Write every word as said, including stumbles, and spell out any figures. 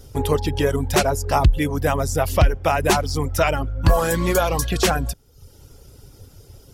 اونطور که گرون تر از قبلی بودم، از زفر بعد ارزون ترم. مهم نی برام که چند